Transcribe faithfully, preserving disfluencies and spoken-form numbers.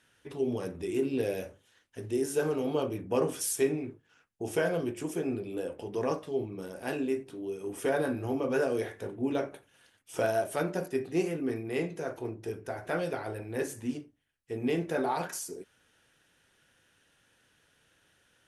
وقد ايه ال- قد ايه الزمن هما بيكبروا في السن، وفعلا بتشوف ان ال- قدراتهم قلت، و- وفعلا ان هما بدأوا يحتاجوا لك. ف... فانت بتتنقل من ان انت كنت بتعتمد على الناس دي، ان انت العكس.